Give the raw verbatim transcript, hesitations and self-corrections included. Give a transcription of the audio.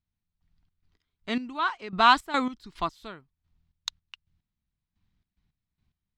Ndoa ebaasa retu fa sor.